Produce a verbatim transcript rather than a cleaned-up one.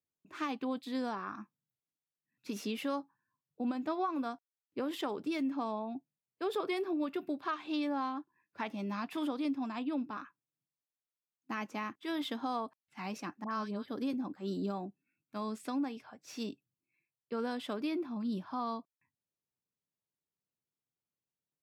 太多只了啊。琪琪说，我们都忘了有手电筒，有手电筒我就不怕黑了啊，快点拿出手电筒来用吧。大家这个时候才想到有手电筒可以用，都松了一口气。有了手电筒以后，